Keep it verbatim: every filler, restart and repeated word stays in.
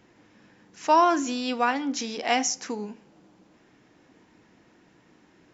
four Z one G S two